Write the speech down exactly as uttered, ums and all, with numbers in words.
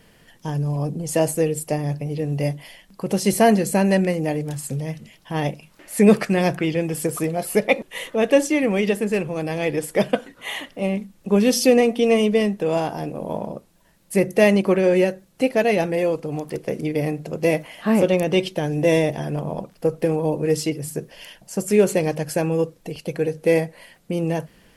あの、ニューサウスウェールズ大学にいるんで、今年さんじゅうさんねんめになりますね。はい。すごく長くいるんですよ。すいません。私よりも飯田先生の方が長いですから。えーごじゅっしゅうねん記念イベントは、あの、絶対にこれをやってからやめようと思ってたイベントで、はい。それができたんで、あの、とっても嬉しいです。卒業生がたくさん戻ってきてくれて、みんな